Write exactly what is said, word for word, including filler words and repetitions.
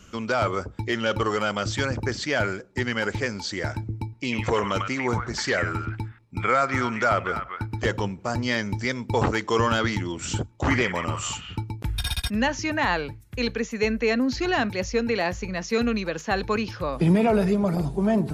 UNDAV en la programación especial en emergencia. Informativo especial. Radio UNDAV te acompaña en tiempos de coronavirus. Cuidémonos. Nacional. El presidente anunció la ampliación de la asignación universal por hijo. Primero les dimos los documentos.